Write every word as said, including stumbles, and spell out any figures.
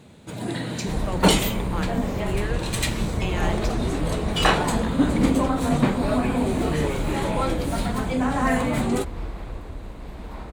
to focus on fear and